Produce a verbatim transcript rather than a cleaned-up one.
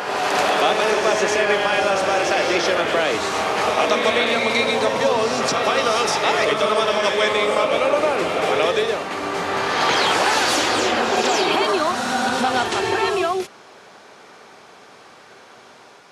Babalik pa sa semifinals para sa addition of prize. At ang pamilyang magiging kampiyon sa finals, ay, ito naman ang mga pwedeng mapanonood. Panoodin nyo. Henyo, mga papremyong